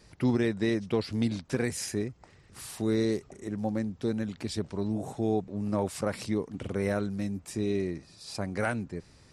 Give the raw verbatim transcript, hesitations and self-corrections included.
Octubre de dos mil trece fue el momento en el que se produjo un naufragio realmente sangrante.